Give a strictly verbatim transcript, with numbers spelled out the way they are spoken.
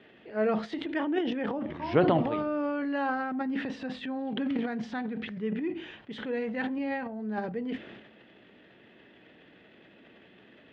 Alors, si tu permets, je vais reprendre Je t'en prie. euh, la manifestation deux mille vingt-cinq depuis le début, puisque l'année dernière, on a bénéficié